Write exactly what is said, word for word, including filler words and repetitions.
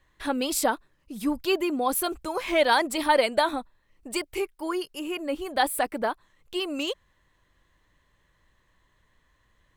ਹਮੇਸ਼ਾ ਯੂਕੇ ਦੇ ਮੌਸਮ ਤੋਂ ਹੈਰਾਨ ਜਿਹਾ ਰਹਿੰਦਾ ਹਾਂ ਜਿੱਥੇ ਕੋਈ ਇਹ ਨਹੀਂ ਦੱਸ ਸਕਦਾ ਕੀ ਮੀਂਹ